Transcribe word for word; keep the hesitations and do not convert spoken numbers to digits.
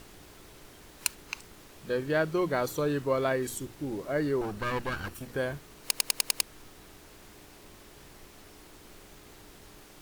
Ɖevia do gasɔ yibɔ la yi suku eye wòda ɖe ati te.